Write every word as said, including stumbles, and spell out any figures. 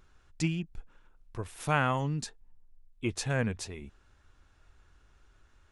deep, profound eternity.